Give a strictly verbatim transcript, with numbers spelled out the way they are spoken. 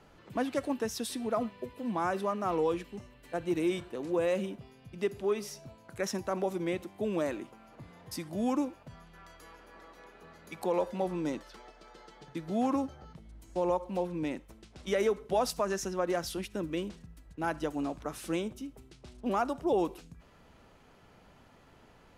Mas o que acontece se eu segurar um pouco mais o analógico da direita, o R, e depois acrescentar movimento com o L? Seguro e coloco o movimento. Seguro, coloco o movimento. E aí eu posso fazer essas variações também na diagonal para frente, um lado ou para o outro.